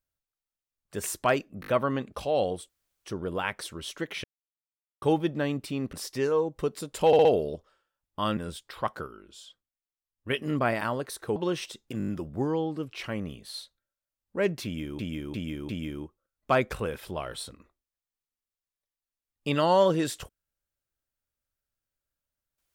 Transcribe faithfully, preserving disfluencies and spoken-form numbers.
Despite government calls to relax restrictions, COVID nineteen still puts a toll on his truckers. Written by Alex Ko, published in The World of Chinese. Read to you, to you, to you, to you by Cliff Larson. In all his